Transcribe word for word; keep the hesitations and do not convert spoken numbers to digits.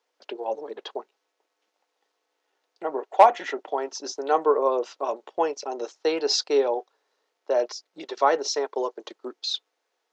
have to go all the way to twenty. The number of quadrature points is the number of um, points on the theta scale that you divide the sample up into groups.